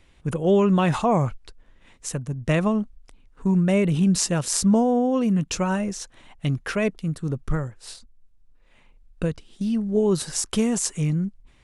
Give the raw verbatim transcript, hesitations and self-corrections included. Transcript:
with all my heart, said the devil, who made himself small in a trice and crept into the purse. But he was scarce in